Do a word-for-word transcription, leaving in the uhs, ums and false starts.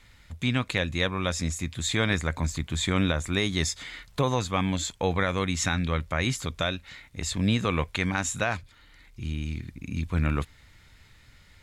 Opino que al diablo las instituciones, la Constitución, las leyes, todos vamos obradorizando al país. Total, es un ídolo, ¿qué más da? Y, y bueno, lo